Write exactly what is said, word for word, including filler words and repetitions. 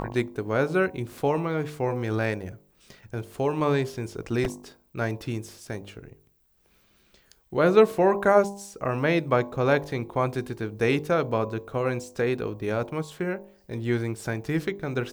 predict the weather informally for millennia, and formally since at least nineteenth century. Weather forecasts are made by collecting quantitative data about the current state of the atmosphere and using scientific understanding